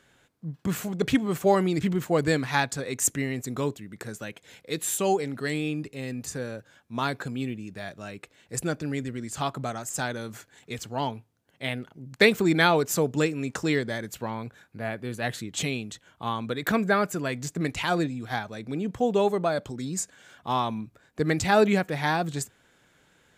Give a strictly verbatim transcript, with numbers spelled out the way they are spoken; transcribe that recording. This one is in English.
before the people before me, the people before them had to experience and go through, because like it's so ingrained into my community that like it's nothing really really talk about outside of it's wrong. And thankfully now it's so blatantly clear that it's wrong that there's actually a change. Um, but it comes down to like just the mentality you have. Like when you pulled over by a police, um, the mentality you have to have is just